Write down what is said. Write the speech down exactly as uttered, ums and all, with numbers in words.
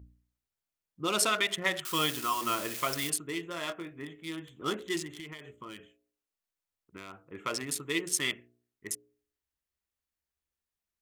Não necessariamente hedge fund não, né, eles fazem isso desde a época desde que antes antes de existir hedge fund, né, eles fazem isso desde sempre. Esse